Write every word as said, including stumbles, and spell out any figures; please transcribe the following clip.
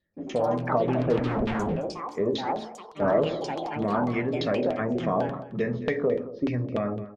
Von Kabeltelefonie ist, dass man jederzeit einfach den Stecker ziehen kann.